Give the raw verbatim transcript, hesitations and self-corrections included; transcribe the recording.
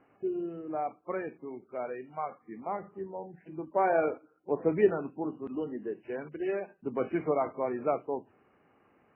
la prețul care e maxim, maximum și după aia o să vină în cursul lunii decembrie, după ce și-au actualizat tot